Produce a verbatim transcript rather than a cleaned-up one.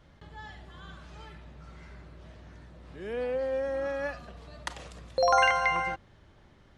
耶！